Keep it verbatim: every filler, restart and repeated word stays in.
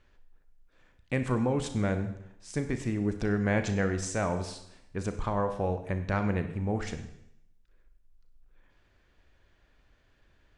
And for most men, sympathy with their imaginary selves is a powerful and dominant emotion.